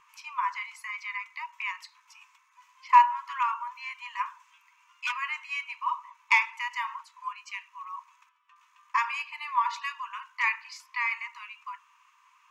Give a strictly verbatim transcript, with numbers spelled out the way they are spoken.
মাঝারি সাইজের একটা পেঁয়াজ কুচি, স্বাদ মতো লবণ দিয়ে দিলাম। এবারে দিয়ে দিব এক চা চামচ মরিচের গুঁড়ো। আমি এখানে মশলাগুলো টার্কিশ স্টাইলে তৈরি করছি।